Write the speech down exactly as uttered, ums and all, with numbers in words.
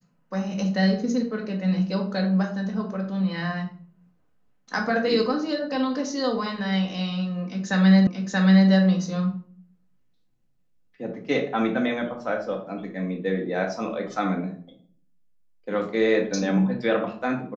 Pues está difícil porque tenés que buscar bastantes oportunidades. Aparte, yo considero que nunca he sido buena en, en exámenes de admisión. Fíjate que a mí también me pasa eso bastante, que mis debilidades son los exámenes. Creo que tendríamos Sí. que estudiar bastante